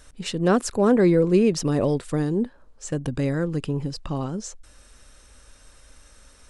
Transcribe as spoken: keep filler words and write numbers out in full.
"You should not squander your leaves, my old friend," said the bear, licking his paws.